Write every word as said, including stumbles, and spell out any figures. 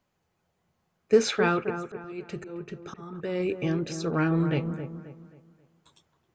This route is the way to go to Palm Bay and surrounding.